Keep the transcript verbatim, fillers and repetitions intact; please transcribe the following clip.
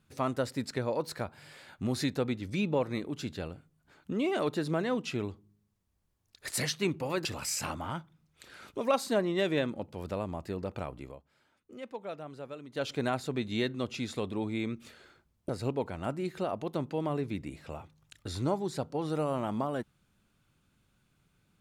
fantastického ocka. Musí to byť výborný učiteľ. Nie, otec ma neučil. Chceš tým povedať, že sama? No vlastne ani neviem, odpovedala Matilda pravdivo. Nepokladám za veľmi ťažké násobiť jedno číslo druhým. Zhlboka nadýchla a potom pomaly vydýchla. Znovu sa pozrela na malé